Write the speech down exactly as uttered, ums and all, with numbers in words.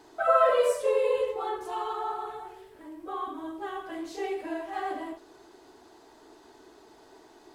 Early street one time, and Mama laugh and shake her head at